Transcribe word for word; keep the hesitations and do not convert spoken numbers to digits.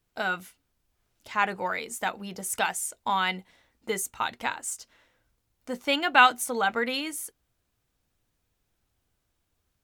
of categories that we discuss on this podcast. The thing about celebrities